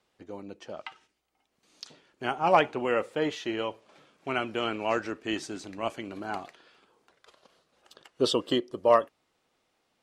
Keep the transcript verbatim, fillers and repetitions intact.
to go in the chuck. Now, I like to wear a face shield when I'm doing larger pieces and roughing them out. This will keep the bark